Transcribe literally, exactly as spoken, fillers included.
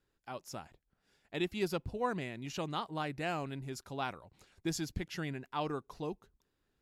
outside. And if he is a poor man, you shall not lie down in his collateral. This is picturing an outer cloak.